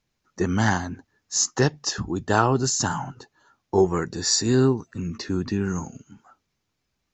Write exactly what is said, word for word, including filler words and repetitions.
The man stepped without a sound over the sill into the room.